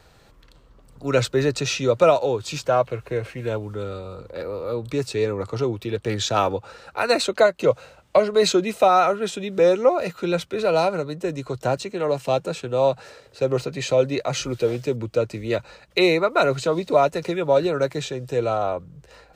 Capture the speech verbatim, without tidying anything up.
una spesa eccessiva, però oh, ci sta, perché alla fine è un, è un piacere, una cosa utile, pensavo. Adesso cacchio ho smesso di fa, ho smesso di berlo, e quella spesa là veramente dico tacci che non l'ho fatta, se no sarebbero stati soldi assolutamente buttati via. E man mano che siamo abituati, anche mia moglie non è che sente la